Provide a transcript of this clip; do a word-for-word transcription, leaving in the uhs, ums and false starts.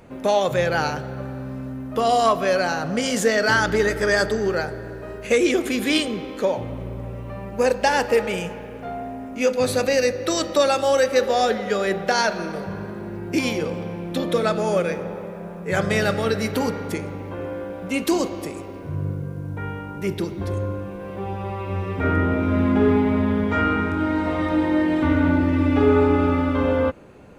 Povera, povera, miserabile creatura, e io vi vinco. Guardatemi, io posso avere tutto l'amore che voglio e darlo. Io, tutto l'amore, e a me l'amore di tutti, di tutti, di tutti.